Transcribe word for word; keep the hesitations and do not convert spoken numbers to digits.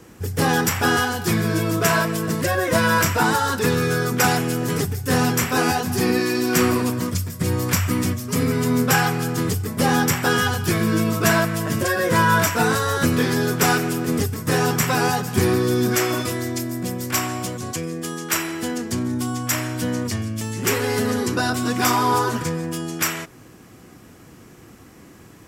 Gone.